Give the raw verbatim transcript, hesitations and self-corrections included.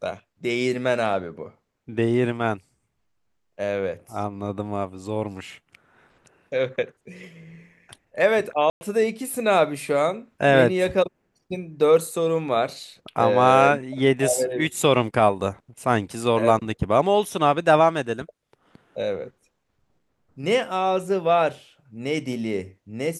Da. Değirmen abi bu. Değirmen. Evet. Anladım abi, zormuş. Evet. Evet, altıda ikisin abi şu an. Beni Evet yakalamak için dört sorum var. Ee, ama yedi üç sorum kaldı. Sanki evet. zorlandı gibi ama olsun abi, devam edelim. Evet. Ne ağzı var, ne dili, ne